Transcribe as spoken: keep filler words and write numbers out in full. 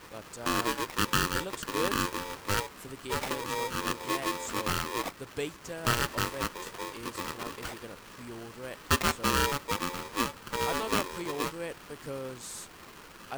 But uh, it looks good for the gameplay that you get. So the beta of it is out if you're gonna pre-order it. So I'm not gonna pre-order it because I